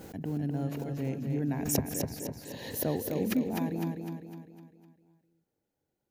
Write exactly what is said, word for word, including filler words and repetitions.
not doing enough or that you're not successful. So everybody